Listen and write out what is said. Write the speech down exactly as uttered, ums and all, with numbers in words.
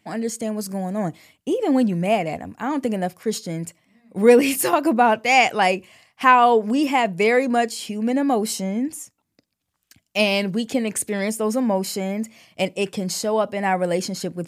understand what's going on. Even when you're mad at them. I don't think enough Christians really talk about that. Like how we have very much human emotions and we can experience those emotions and it can show up in our relationship with